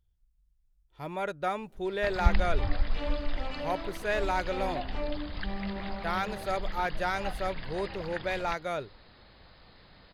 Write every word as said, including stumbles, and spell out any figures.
हमर दम फूलय लागल, हफसय लागलहुँ, टाँगसभ आ जाँघसभ भोथ होबय लागल।